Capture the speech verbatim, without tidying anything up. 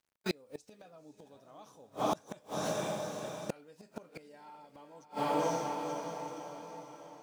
Este me ha dado muy poco trabajo. Tal vez es porque ya vamos...